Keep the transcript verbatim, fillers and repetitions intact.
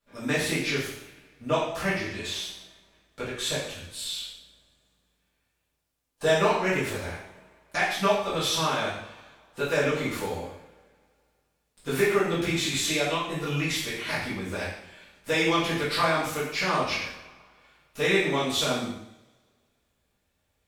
a message of not prejudice, but acceptance. They're not ready for that. That's not the Messiah that they're looking for. The vicar and the P C C are not in the least bit happy with that. They wanted the triumphant charge. They didn't want some